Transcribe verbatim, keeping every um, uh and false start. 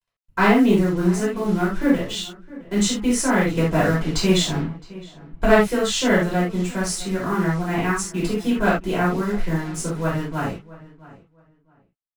I am neither whimsical nor prudish, and should be sorry to get that reputation. But I feel sure that I can trust to your honor when I ask you to keep up the outward appearance of wedded life.